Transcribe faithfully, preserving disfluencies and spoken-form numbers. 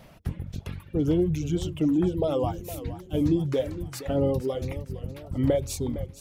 Brazilian Jiu-Jitsu to me is my life. I need that. It's kind of like a medicine